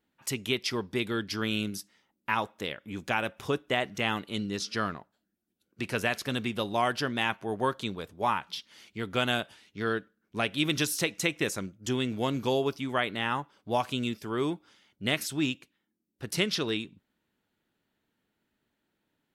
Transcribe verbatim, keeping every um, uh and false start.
to get your bigger dreams out there. You've got to put that down in this journal, because that's going to be the larger map we're working with. Watch. You're going to, you're like, even just take, take this. I'm doing one goal with you right now, walking you through. Next week, potentially